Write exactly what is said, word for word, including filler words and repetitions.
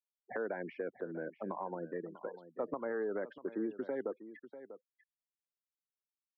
paradigm shift in the, in the online dating space. That's not my area of expertise per se, but